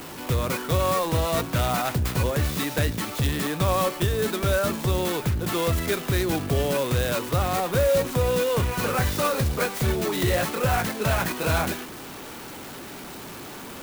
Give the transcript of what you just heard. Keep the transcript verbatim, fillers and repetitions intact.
Тор холода, ось сідай, дівчино, підвезу, до скирти у поле завезу. Тракторист працює, трах, трах, трах.